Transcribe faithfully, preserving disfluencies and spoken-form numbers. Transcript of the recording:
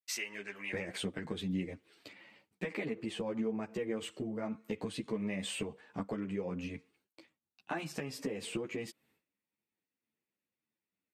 disegno dell'universo, per così dire. Perché l'episodio Materia Oscura è così connesso a quello di oggi? Einstein stesso, cioè